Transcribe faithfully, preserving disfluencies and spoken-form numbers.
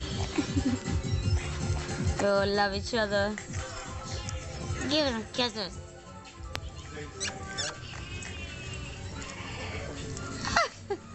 Go love each other. Give them kisses.